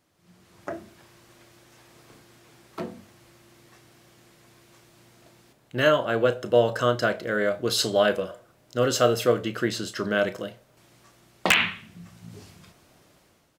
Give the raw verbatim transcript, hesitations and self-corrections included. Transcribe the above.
Now I wet the ball contact area with saliva. Notice how the throw decreases dramatically.